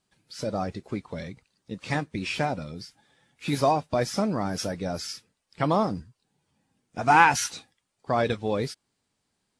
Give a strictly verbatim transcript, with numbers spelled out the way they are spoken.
said I to Queequeg. "It can't be shadows. She's off by sunrise, I guess. Come on." "Avast!" cried a voice.